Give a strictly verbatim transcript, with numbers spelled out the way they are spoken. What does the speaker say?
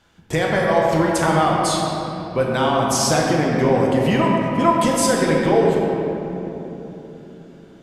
Tampa had all three timeouts, but now on second and goal. Like if you don't, if you don't get second and goal,